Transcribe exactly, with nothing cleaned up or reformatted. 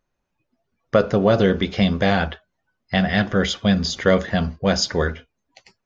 But the weather became bad, and adverse winds drove him westward.